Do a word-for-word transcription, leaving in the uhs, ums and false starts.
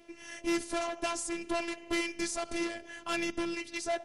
He felt that symptomic pain disappear, and he believed, he said,